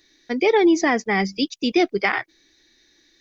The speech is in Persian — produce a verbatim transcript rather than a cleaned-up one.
آلکساندر را نیز از نزدیک دیده بودند.